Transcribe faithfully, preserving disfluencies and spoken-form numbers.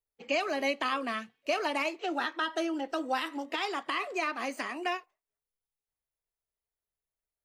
Kéo lại đây tao nè, kéo lại đây. Cái quạt ba tiêu này tao quạt một cái là tán da bại sản đó.